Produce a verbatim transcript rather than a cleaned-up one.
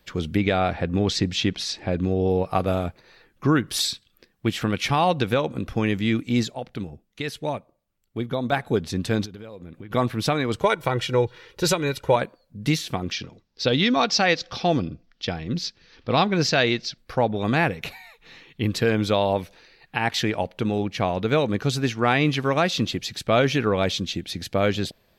which was bigger, had more SIB ships, had more other groups, which from a child development point of view is optimal. Guess what? We've gone backwards in terms of development. We've gone from something that was quite functional to something that's quite dysfunctional. So you might say it's common, James, but I'm going to say it's problematic in terms of actually optimal child development because of this range of relationships, exposure to relationships, exposures